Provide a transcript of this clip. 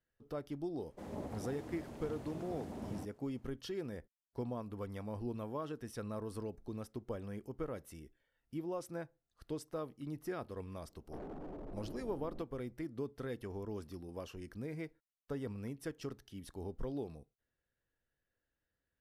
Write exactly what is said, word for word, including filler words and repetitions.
Так і було. За яких передумов і з якої причини командування могло наважитися на розробку наступальної операції? І, власне, хто став ініціатором наступу? Можливо, варто перейти до третього розділу вашої книги «Таємниця Чортківського пролому».